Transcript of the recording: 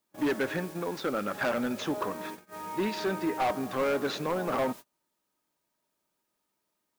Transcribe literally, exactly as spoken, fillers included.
Wir befinden uns in einer fernen Zukunft. Dies sind die Abenteuer des neuen Raums.